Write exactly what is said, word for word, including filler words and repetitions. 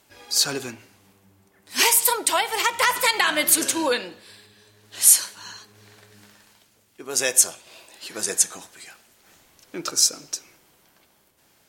Sullivan. Was zum Teufel hat das denn damit zu tun? So wahr. Übersetzer. Ich übersetze Kochbücher. Interessant.